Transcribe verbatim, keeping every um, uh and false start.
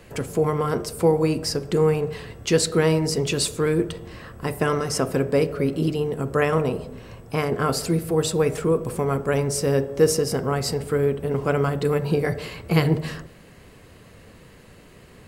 After four months, four weeks of doing just grains and just fruit, I found myself at a bakery eating a brownie. And I was three-fourths away through it before my brain said, this isn't rice and fruit, and what am I doing here? And